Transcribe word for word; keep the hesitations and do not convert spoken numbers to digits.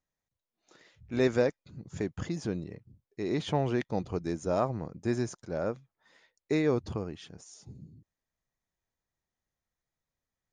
L'évêque fait prisonnier et échangé contre des armes, des esclaves et autres richesses.